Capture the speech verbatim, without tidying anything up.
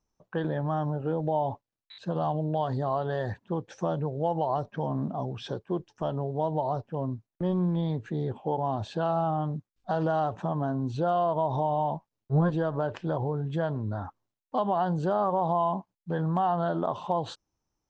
الإمام الرضا سلام الله عليه تدفن وضعة أو ستدفن وضعة مني في خراسان ألا فمن زارها وجبت له الجنة. طبعا زارها بالمعنى الأخص